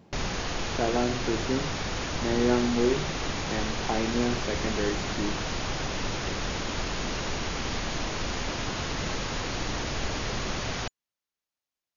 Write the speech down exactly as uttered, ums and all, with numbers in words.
Jalan Dusun, Nanyang Way, and Pioneer Secondary School.